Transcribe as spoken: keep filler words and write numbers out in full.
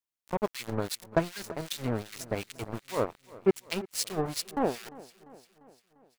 probably the most famous engineering estate in the world. It's eight stories tall.